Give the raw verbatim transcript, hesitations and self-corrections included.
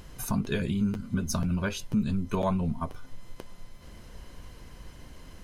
fand er ihn mit seinen Rechten in Dornum ab.